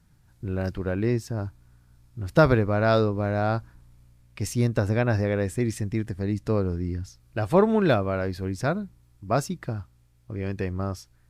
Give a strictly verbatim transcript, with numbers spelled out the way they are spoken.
la naturaleza, no está preparado para que sientas ganas de agradecer y sentirte feliz todos los días. La fórmula para visualizar, básica, obviamente hay más